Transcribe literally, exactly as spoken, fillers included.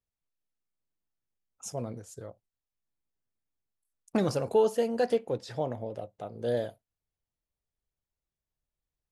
そうなんですよ。でもその高専が結構地方の方だったんで、